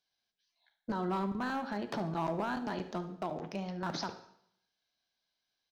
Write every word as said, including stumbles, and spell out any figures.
流浪貓喺銅鑼灣禮頓道嘅垃圾